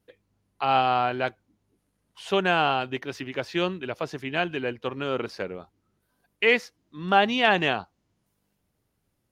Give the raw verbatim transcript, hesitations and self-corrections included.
a la zona de clasificación de la fase final del torneo de reserva. Es mañana.